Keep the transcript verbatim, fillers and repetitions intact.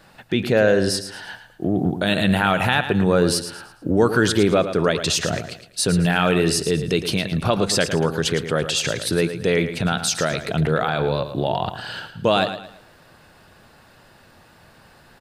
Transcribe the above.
because, and how it happened was workers gave up the right to strike. So now it is, it, they can't, in public sector workers gave up the right to strike. So they, they cannot strike under Iowa law. But